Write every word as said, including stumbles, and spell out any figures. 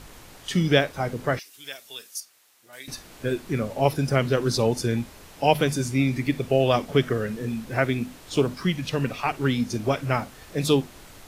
to that type of pressure, to that blitz, right? That, you know, oftentimes that results in offenses needing to get the ball out quicker and, and having sort of predetermined hot reads and whatnot. And so